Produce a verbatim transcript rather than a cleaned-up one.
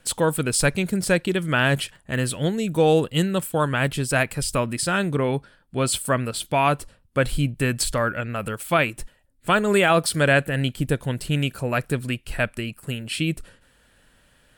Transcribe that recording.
scored for the second consecutive match, and his only goal in the four matches at Castel di Sangro was from the spot, but he did start another fight. Finally, Alex Meret and Nikita Contini collectively kept a clean sheet.